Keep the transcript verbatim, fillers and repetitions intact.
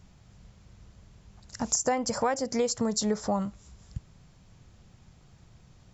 отстаньте хватит лезть в мой телефон